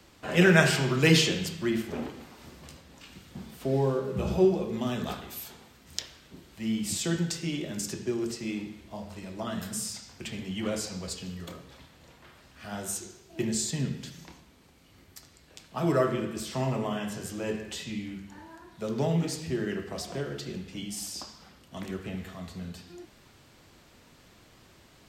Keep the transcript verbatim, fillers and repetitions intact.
International relations, briefly. For the whole of my life, the certainty and stability of the alliance between the U S and Western Europe has been assumed. I would argue that this strong alliance has led to the longest period of prosperity and peace on the European continent